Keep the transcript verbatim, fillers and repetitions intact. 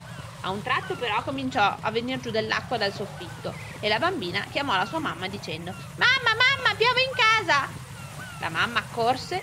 A un tratto però cominciò a venire giù dell'acqua dal soffitto e la bambina chiamò la sua mamma dicendo: «Mamma, mamma, piove in casa!» La mamma accorse